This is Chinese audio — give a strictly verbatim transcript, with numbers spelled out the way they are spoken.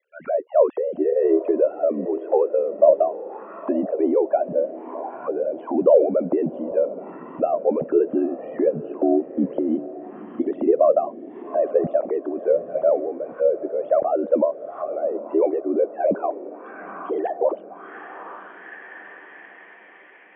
来挑选一些觉得很不错的报道，自己特别有感的，或者触动我们编辑的，那我们各自选出一题一个系列报道来分享给读者，看看我们的这个想法是什么，好来提供给读者参考。谢谢大家。